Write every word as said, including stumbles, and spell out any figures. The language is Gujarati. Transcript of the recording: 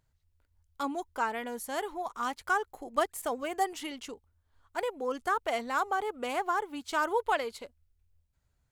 અમુક કારણોસર હું આજકાલ ખૂબ જ સંવેદનશીલ છું અને બોલતા પહેલાં મારે બે વાર વિચારવું પડે છે.